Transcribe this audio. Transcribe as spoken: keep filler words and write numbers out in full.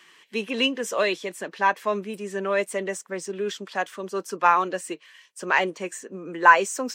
Wie gelingt es euch, jetzt eine Plattform wie diese neue Zendesk Resolution Plattform so zu bauen, dass sie zum einen Text leistungs